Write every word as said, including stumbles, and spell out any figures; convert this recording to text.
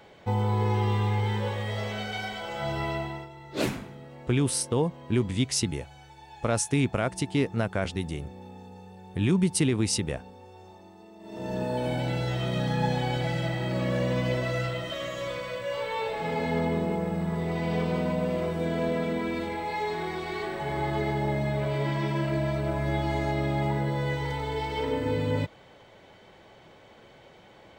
Плюс сто – любви к себе. Простые практики на каждый день. Любите ли вы себя?